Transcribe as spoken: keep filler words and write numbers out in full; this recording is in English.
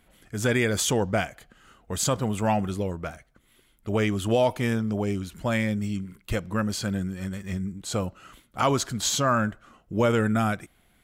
is that he had a sore back or something was wrong with his lower back. The way he was walking, the way he was playing, he kept grimacing. And, and, and so I was concerned whether or not